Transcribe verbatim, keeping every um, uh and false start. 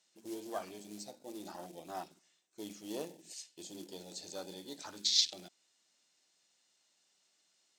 구약을 알려주는 사건이 나오거나 그 이후에 예수님께서 제자들에게 가르치시거나